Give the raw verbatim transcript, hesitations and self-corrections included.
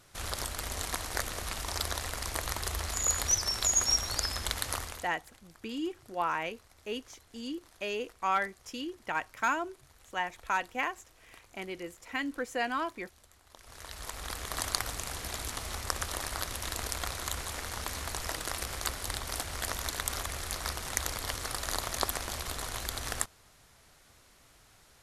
That's B-Y-H-E-A-R-T dot com slash podcast, and it is ten percent off your